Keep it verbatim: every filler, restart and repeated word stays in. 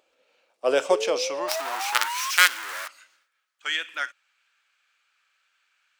Ale chociaż różnią się w szczegółach, to jednak